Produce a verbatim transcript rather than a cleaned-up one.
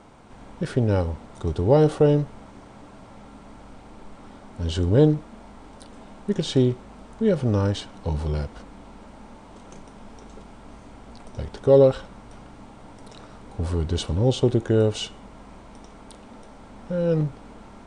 If we now go to wireframe and zoom in, we can see we have a nice overlap. Like the color, convert this one also to curves, and